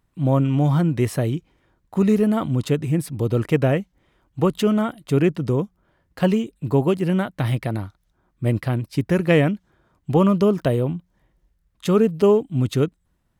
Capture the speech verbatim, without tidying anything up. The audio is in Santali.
ᱢᱚᱱᱢᱳᱦᱚᱱ ᱫᱮᱥᱟᱭ ᱠᱩᱞᱤ ᱨᱮᱱᱟᱜ ᱢᱩᱪᱟᱹᱫ ᱦᱤᱸᱥ ᱵᱚᱫᱚᱞ ᱠᱮᱫᱟᱭ ᱾ ᱵᱚᱪᱪᱚᱱᱟᱜ ᱪᱚᱨᱤᱛ ᱫᱚ ᱠᱷᱟᱹᱞᱤ ᱜᱚᱜᱚᱡ ᱨᱮᱱᱟᱜ ᱛᱟᱦᱮᱸ ᱠᱟᱱᱟ, ᱢᱮᱱᱠᱷᱟᱱ ᱪᱤᱛᱟᱹᱨ ᱜᱟᱭᱟᱱ ᱵᱚᱱᱚᱫᱚᱞ ᱛᱟᱭᱚᱢ ᱪᱚᱨᱤᱛ ᱫᱚ ᱢᱩᱪᱟᱹᱫ